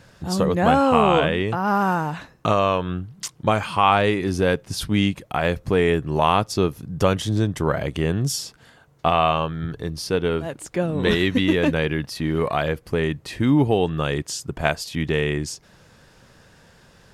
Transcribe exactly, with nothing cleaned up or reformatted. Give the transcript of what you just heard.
Start oh, with no. my high. Ah. Um, my high is that this week I have played lots of Dungeons and Dragons. Um, instead of Let's go. maybe a night or two, I have played two whole nights the past few days.